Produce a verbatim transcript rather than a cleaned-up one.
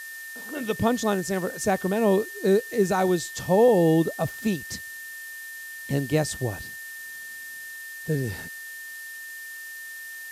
the punchline in San, Sacramento is I was told a feat. And guess what? The